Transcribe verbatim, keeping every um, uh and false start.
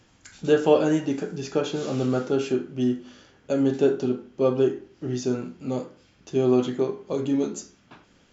therefore any discussion on the matter should be admitted to the public reason not theological arguments